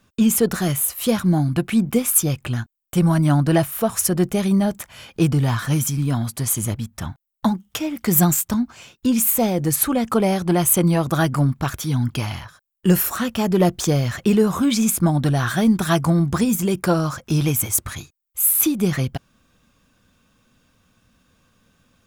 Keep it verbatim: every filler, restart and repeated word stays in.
Il se dresse fièrement depuis des siècles, témoignant de la force de Terinote et de la résilience de ses habitants. En quelques instants, il cède sous la colère de la seigneur dragon partie en guerre. Le fracas de la pierre et le rugissement de la reine dragon brisent les corps et les esprits. Sidérés par